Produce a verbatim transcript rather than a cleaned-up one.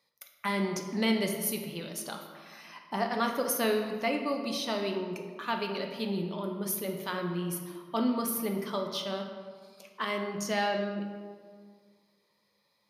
And then there's the superhero stuff. Uh, and I thought, so they will be showing, having an opinion on Muslim families, on Muslim culture, and um,